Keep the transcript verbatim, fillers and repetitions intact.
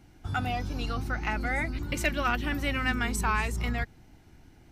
American Eagle forever, except a lot of times they don't have my size and they're